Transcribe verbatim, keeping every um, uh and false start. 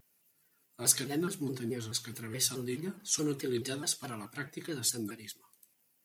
Les cadenes muntanyoses que travessen l'illa són utilitzades per a la pràctica de senderisme.